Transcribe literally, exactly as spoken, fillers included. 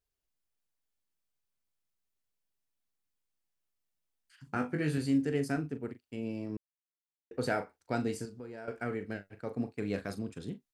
Ah, pero eso es interesante porque, o sea, cuando dices voy a abrir mercado, como que viajas mucho, ¿sí?